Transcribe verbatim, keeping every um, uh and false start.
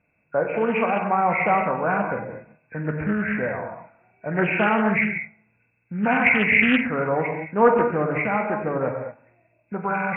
at forty-five miles south of Rapid in the Pooh Shale. And they found these massive sea turtles, North Dakota, South Dakota, Nebraska.